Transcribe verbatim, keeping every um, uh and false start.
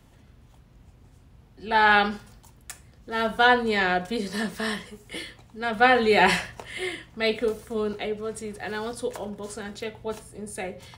La Lavania, Navalia microphone. I bought it and I want to unbox and check what's inside.